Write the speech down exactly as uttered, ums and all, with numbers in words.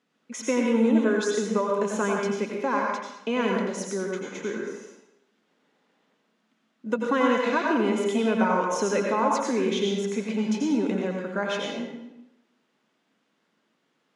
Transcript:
Expanding universe is both a scientific fact and a spiritual truth. The plan of happiness came about so that God's creations could continue in their progression.